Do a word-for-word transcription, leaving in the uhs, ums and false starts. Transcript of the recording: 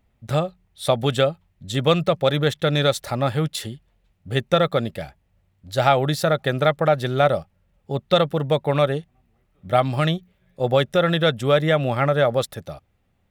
ଧ ସବୁଜ, ଜୀବନ୍ତ ପରିବେଷ୍ଟନୀର ସ୍ଥାନ ହେଉଛି ଭିତରକନିକା, ଯାହା ଓଡ଼ିଶାର କେନ୍ଦ୍ରାପଡ଼ା ଜିଲ୍ଲାର ଉତ୍ତରପୂର୍ବ କୋଣରେ ବ୍ରାହ୍ମଣୀ ଓ ବୈତରଣୀର ଜୁଆରିଆ ମୁହାଣରେ ଅବସ୍ଥିତ ।